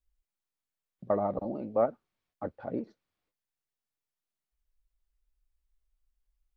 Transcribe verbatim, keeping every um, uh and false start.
बढ़ा रहा हूँ एक बार। अट्ठाईस।